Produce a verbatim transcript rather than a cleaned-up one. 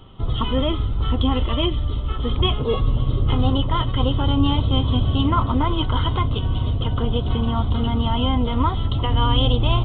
初です。柿はるかです。そしてアメリカカリフォルニア州出身の同じくはたち、着実に大人に歩んでます北川ゆりです。